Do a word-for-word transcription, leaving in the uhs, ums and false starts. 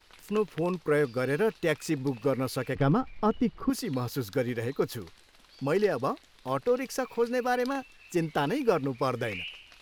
आफ्नो फोन प्रयोग गरेर ट्याक्सी बुक गर्न सकेकामा अति खुसी महसुस गरिरहेको छु। मैले अब अटो रिक्सा खोज्ने बारेमा चिन्ता नै गर्नु पर्दैन।